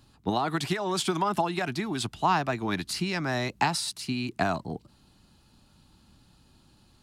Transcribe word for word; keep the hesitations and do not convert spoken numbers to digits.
Milagro Tequila Listener of the Month. All you got to do is apply by going to T M A S T L.